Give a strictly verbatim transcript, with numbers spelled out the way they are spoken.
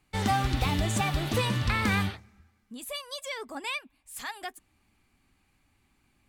にせんにじゅうごねんさんがつ